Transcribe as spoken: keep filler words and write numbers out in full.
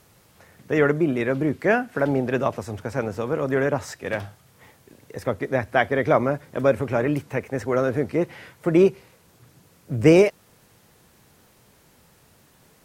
Det gjør det billigere å bruke, for det er mindre data som skal sendes over, og det gjør det raskere. Jeg skal ikke, dette er ikke reklame, jeg bare forklarer litt teknisk hvordan det funker. Fordi ved